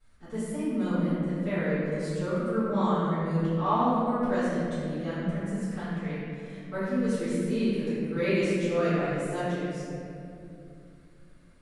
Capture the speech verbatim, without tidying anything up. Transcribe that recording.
At the same moment the fairy with a stroke of her wand removed all who were present to the young Prince's country, where he was received with the greatest joy by his subjects.